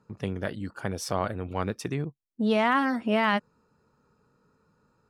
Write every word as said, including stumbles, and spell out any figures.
something that you kind of saw and wanted to do? Yeah, yeah.